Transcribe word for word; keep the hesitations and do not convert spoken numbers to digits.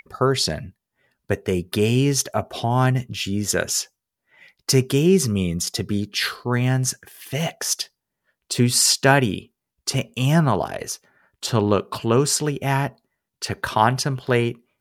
person, but they gazed upon Jesus. To gaze means to be transfixed, to study, to analyze, to look closely at, to contemplate,